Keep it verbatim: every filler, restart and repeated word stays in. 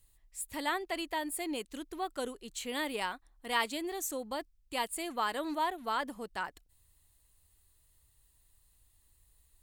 स्थलांतरितांचे नेतृत्व करू इच्छिणाऱ्या राजेंद्रसोबत त्याचे वारंवार वाद होतात.